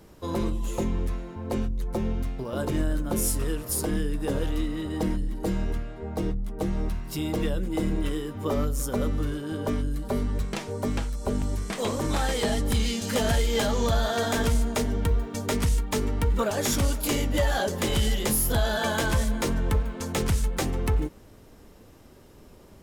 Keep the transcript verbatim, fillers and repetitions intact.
Пламя на сердце горит, тебя мне не позабыть. О, моя дикая лань, прошу тебя, перестань.